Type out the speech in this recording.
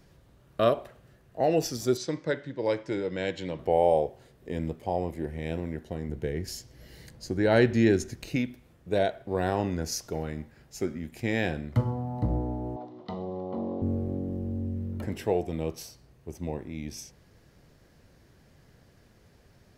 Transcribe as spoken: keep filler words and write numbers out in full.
up, almost as if some people like to imagine a ball in the palm of your hand when you're playing the bass. So the idea is to keep that roundness going so that you can control the notes with more ease.